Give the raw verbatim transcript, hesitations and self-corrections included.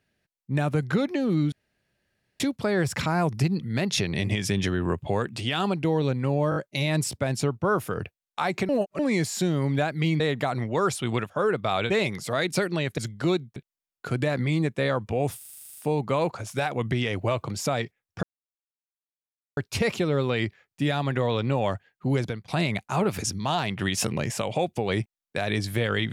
Now, the good news, two players Kyle didn't mention in his injury report, Deommodore Lenoir and Spencer Burford. I can only assume that means they had gotten worse. We would have heard about it. Things, right? Certainly, if it's good, could that mean that they are both full go? Because that would be a welcome sight. Particularly Deommodore Lenoir, who has been playing out of his mind recently. So hopefully that is very,